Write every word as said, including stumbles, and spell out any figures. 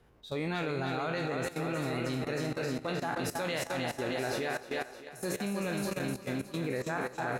Soy uno de los ganadores del estímulo Medellín trescientos cincuenta, historia, historia, historia de la ciudad. Este estímulo nos permite ingresar a